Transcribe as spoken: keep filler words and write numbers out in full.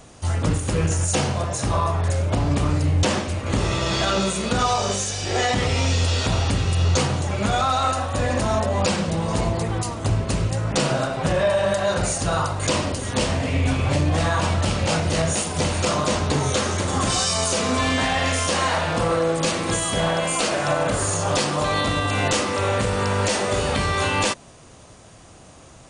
When fists are tied on money and there's no escape, nothing I want more, but I better stop complaining now. I guess because too many sad words make the sad, sad song.